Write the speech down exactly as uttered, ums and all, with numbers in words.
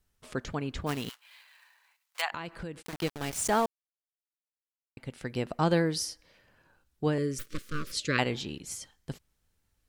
for twenty twenty, that I could forgive myself, I could forgive others, was the false strategies. The